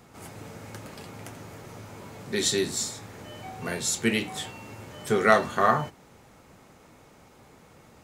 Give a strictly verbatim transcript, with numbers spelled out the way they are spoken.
This is my spirit to Ramha.